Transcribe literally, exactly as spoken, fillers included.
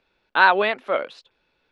I went first.